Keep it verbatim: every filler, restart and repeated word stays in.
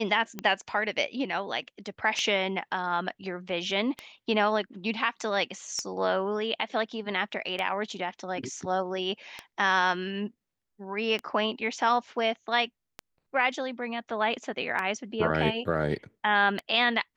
And that's that's part of it, you know, like depression, um, your vision, you know, like you'd have to like slowly, I feel like even after eight hours, you'd have to like slowly um reacquaint yourself with like gradually bring up the light so that your eyes would be okay. Right, right. Um, and